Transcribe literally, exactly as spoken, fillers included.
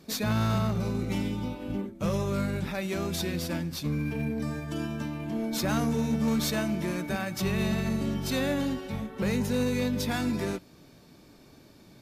小雨偶尔还有些煽情，小湖泊像个大姐姐，背着远唱歌。